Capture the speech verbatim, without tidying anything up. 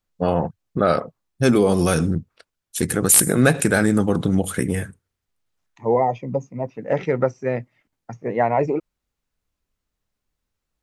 اه لا، حلو والله الفكرة، بس كان نكد علينا برضو المخرج يعني. هو عشان بس مات في الاخر بس. بس يعني عايز اقول